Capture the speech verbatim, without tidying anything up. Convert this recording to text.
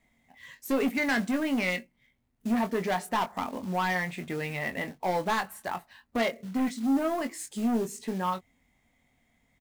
So if you're not doing it, you have to address that problem. Why aren't you doing it? And all that stuff. But there's no excuse to not